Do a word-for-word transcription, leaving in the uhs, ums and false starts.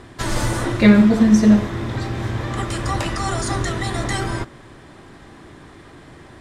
Que me empújenselo.